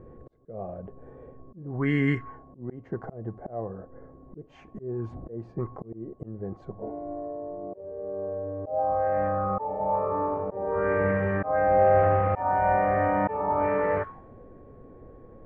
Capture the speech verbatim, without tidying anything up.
God, we reach a kind of power which is basically invincible.